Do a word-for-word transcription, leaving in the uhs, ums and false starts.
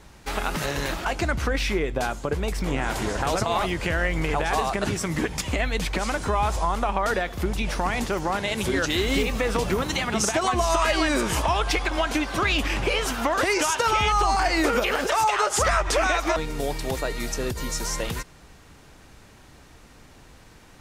I can appreciate that, but it makes me happier. I don't want you carrying me. Hell's that hot. is going to be some good damage coming across onto Hardek. Fuji trying to run in Fuji. here. Gabe Vizzle doing the damage He's on the back line. Silence. Oh, chicken one, two, three. His verse He's got still canceled. Fuji, the oh, the snap trap. Going more towards that utility sustain.